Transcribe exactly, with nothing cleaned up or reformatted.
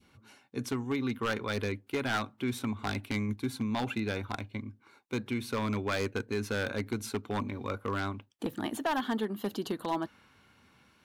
It's a really great way to get out, do some hiking, do some multi-day hiking, but do so in a way that there's a, a good support network around. Definitely. It's about one hundred fifty-two kilometres.